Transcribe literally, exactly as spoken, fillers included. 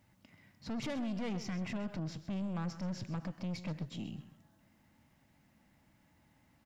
Social media is central to Spin Master's marketing strategy.